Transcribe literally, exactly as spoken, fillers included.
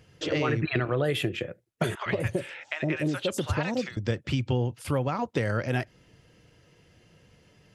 don't want to be in a relationship. Right. And, and, and, and it's, it's such a platitude that people throw out there. And I,